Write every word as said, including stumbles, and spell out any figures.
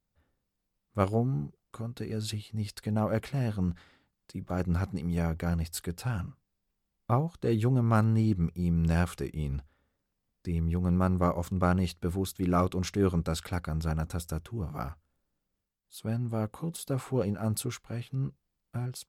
Warum, konnte er sich nicht genau erklären, die beiden hatten ihm ja gar nichts getan. Auch der junge Mann neben ihm nervte ihn. Dem jungen Mann war offenbar nicht bewusst, wie laut und störend das Klackern seiner Tastatur war. Sven war kurz davor, ihn anzusprechen, als